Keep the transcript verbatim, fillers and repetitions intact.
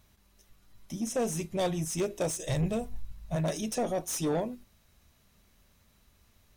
Dieser signalisiert das Ende einer Iteration.